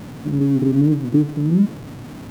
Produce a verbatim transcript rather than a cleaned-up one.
We will remove this one.